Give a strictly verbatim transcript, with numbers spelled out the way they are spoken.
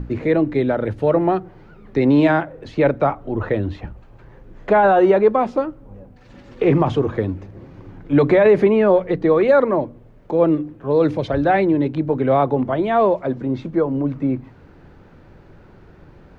Dijeron que la reforma tenía cierta urgencia. Cada día que pasa es más urgente. Lo que ha definido este gobierno, con Rodolfo Saldain y un equipo que lo ha acompañado, al principio multi